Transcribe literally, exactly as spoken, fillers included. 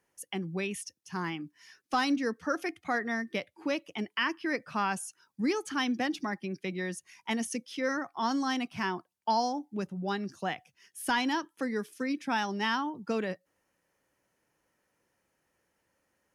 and waste time. Find your perfect partner, get quick and accurate costs, real-time benchmarking figures, and a secure online account, all with one click. Sign up for your free trial now. Go to